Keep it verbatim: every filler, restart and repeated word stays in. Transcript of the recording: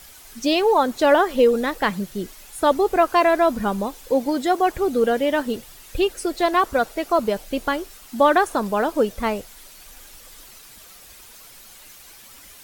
ଯେଉଁ ଅଞ୍ଚଳ ହେଉନା କାହିଁକି ସବୁ ପ୍ରକାରର ଭ୍ରମ ଓ ଗୁଜବଠୁ ଦୂରରେ ରହି ଠିକ୍ ସୂଚନା ପ୍ରତ୍ୟେକ ବ୍ୟକ୍ତି ପାଇଁ ବଡ଼ ସମ୍ବଳ ହୋଇଥାଏ।